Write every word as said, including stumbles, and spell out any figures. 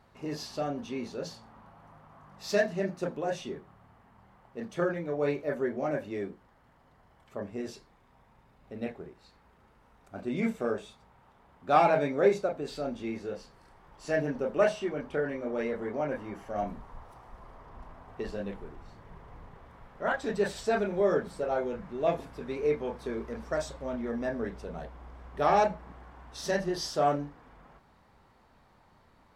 his son Jesus, sent him to bless you in turning away every one of you from his iniquities. Unto you first, God, having raised up his son Jesus, sent him to bless you in turning away every one of you from his iniquities. There are actually just seven words that I would love to be able to impress on your memory tonight. God sent his son